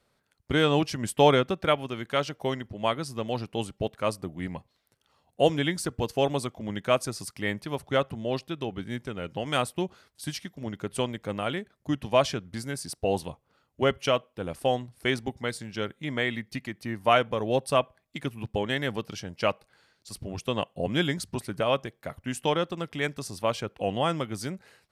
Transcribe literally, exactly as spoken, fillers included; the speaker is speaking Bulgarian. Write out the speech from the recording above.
Преди да научим историята, трябва да ви кажа кой ни помага, за да може този подкаст да го има. OmniLinks е платформа за комуникация с клиенти, в която можете да обедините на едно място всички комуникационни канали, които вашият бизнес използва. Webchat, телефон, Facebook Messenger, имейли, тикети, Viber, WhatsApp и като допълнение вътрешен чат. С помощта на OmniLinks проследявате както историята на клиента с вашият онлайн магазин,